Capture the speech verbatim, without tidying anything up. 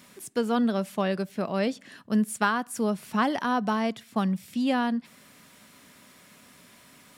besondere Folge für euch und zwar zur Fallarbeit von Vieren.